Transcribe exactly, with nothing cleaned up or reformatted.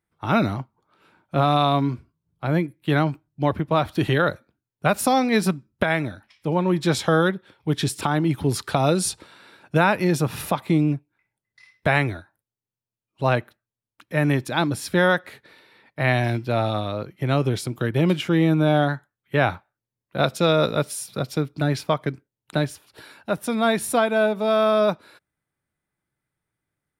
I don't know. Um, I think, you know, more people have to hear it. That song is a banger. The one we just heard, which is Time Equals Cuz, that is a fucking banger. Like, and it's atmospheric, and uh, you know, there's some great imagery in there. Yeah, that's a that's that's a nice fucking nice. That's a nice side of uh,